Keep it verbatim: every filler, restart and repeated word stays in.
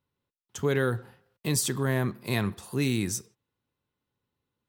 Twitter, Instagram, and please